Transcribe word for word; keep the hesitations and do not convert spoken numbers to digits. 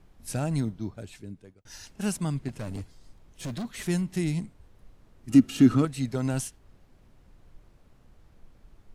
Caniu Ducha Świętego. Teraz mam pytanie. Czy Duch Święty, gdy przychodzi do nas,